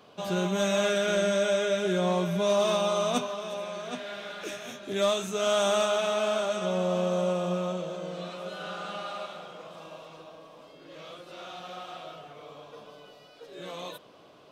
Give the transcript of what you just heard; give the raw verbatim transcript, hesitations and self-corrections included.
يا زهراء